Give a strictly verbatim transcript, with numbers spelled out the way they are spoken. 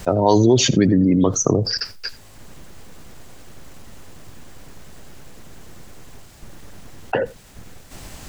Ya ağzıma sürmedim diyeyim bak sana.